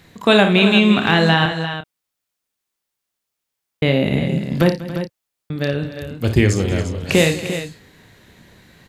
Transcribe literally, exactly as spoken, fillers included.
כל המימים על ה... בת... בת... בת... בת... כן, כן.